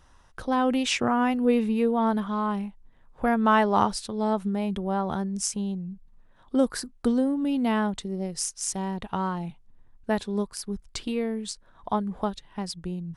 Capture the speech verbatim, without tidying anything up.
Cloudy shrine we view on high, where my lost love may dwell unseen, looks gloomy now to this sad eye that looks with tears on what has been.